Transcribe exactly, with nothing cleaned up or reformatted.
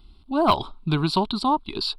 Well, the result is obvious.